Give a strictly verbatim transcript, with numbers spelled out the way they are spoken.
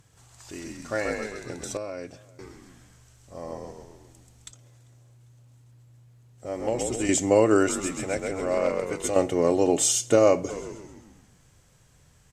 the crank inside. Um, on most of these motors, the connecting rod fits onto a little stub